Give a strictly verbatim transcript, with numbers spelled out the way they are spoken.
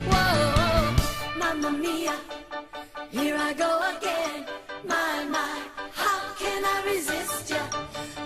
Whoa, mamma mia, here I go again. My, my, how can I resist ya?